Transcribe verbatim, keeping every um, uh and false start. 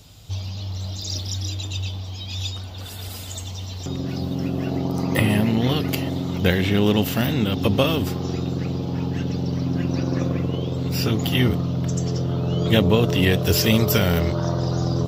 And look, there's your little friend up above. So cute. You got both of you at the same time.